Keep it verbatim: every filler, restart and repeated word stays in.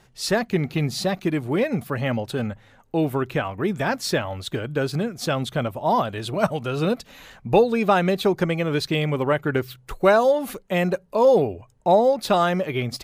second consecutive win for Hamilton over Calgary. That sounds good, doesn't it? It sounds kind of odd as well, doesn't it? Bo Levi Mitchell coming into this game with a record of twelve and oh all-time against